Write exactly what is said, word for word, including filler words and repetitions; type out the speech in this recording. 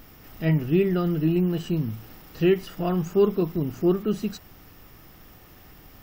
and reeled on reeling machine. Threads form four cocoon, four to six